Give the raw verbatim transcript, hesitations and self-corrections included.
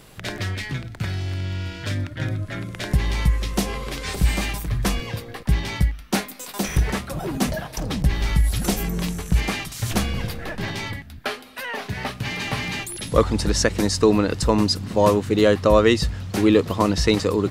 Welcome to the second instalment of Tom's Viral Video Diaries, where we look behind the scenes at all the